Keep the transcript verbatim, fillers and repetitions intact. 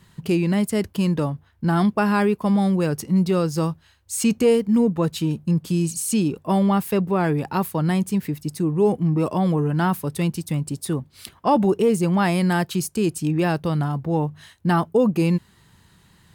nke United Kingdom na mpaghara Commonwealth ndị ọzọ site n'ụbọchị nke isii ọnwa Febụwarị afọ nineteen fifty-two ruo mgbe ọ nwụrụ n'afọ twenty twenty-two. Ọ bụ eze nwanyị na-achị steeti iri atọ na abụọ na oge